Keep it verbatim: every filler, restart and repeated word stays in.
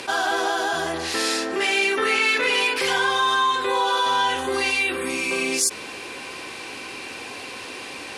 May we become what we receive.